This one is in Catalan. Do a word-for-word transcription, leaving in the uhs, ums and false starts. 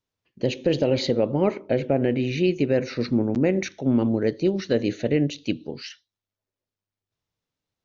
Després de la seva mort es van erigir diversos monuments commemoratius de diferents tipus.